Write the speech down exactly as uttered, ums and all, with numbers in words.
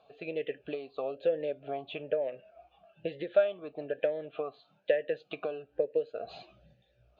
designated place, also in a mentioned town, is defined within the town for statistical purposes.